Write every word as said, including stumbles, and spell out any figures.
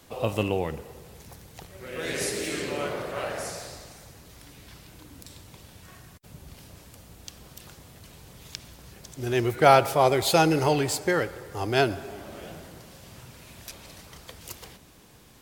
of the Lord. Praise to you, Lord Christ. In the name of God, Father, Son, and Holy Spirit. Amen.